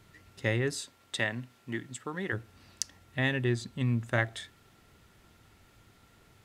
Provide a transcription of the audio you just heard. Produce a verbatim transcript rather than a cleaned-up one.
K is ten newtons per meter. And it is, in fact,